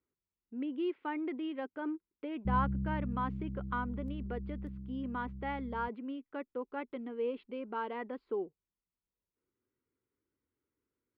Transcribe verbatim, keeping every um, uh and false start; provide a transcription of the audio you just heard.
मिगी फंड दी रकम ते डाकघर मासिक आमदनी बचत स्कीम आस्तै लाजमी घट्टोघट्ट नवेश दे बारै दस्सो।